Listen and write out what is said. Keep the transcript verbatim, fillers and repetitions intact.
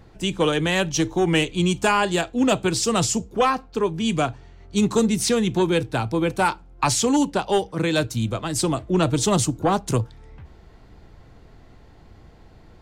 L'articolo emerge come in Italia una persona su quattro viva in condizioni di povertà, povertà assoluta o relativa, ma insomma una persona su quattro